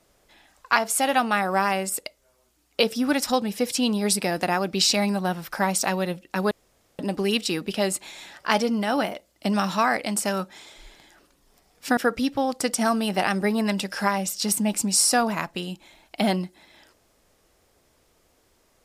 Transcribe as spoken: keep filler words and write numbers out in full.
I've said it on my Arise. If you would have told me fifteen years ago that I would be sharing the love of Christ, I would have, I wouldn't have believed you because I didn't know it in my heart. And so for, for people to tell me that I'm bringing them to Christ just makes me so happy. And